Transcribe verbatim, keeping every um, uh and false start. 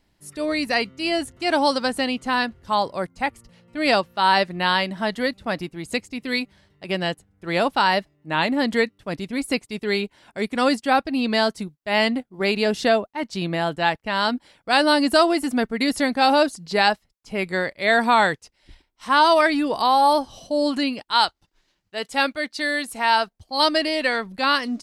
stories, ideas, get a hold of us anytime. Call or text three oh five, nine hundred, twenty-three sixty-three. Again, that's three oh five, nine hundred, twenty-three sixty-three. Or you can always drop an email to bend radio show at gmail dot com. Right along, as always, is my producer and co-host, Jeff Tigger Earhart. How are you all holding up? The temperatures have plummeted or gotten